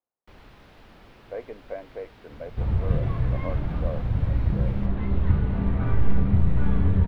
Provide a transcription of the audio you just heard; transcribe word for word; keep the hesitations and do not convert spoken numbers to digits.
Bacon, pancakes, and maple syrup, the hard start.